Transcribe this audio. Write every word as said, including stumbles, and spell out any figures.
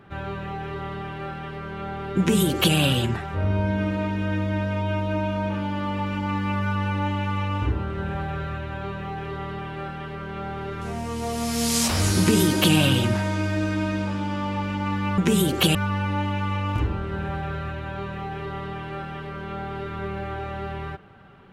B game. B game. B game.